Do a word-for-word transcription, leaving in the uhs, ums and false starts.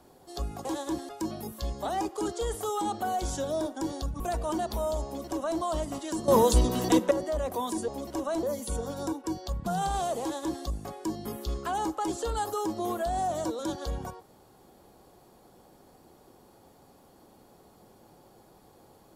Vai curtir sua paixão. Precorno é pouco, tu vai morrer de desgosto. Em perder é conselho, tu vai eleição. Para, apaixonado por ela.